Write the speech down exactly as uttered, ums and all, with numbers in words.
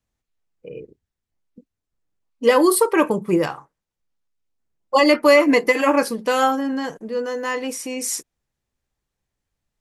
Eh, la uso, pero con cuidado. ¿Cuál le puedes meter los resultados de, una- de un análisis?